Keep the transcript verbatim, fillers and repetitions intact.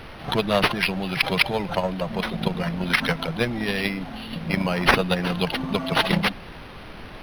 Kod nas nižu muzičku školu, pa onda posle toga i muzičke akademije i ima i sada i na doktorskim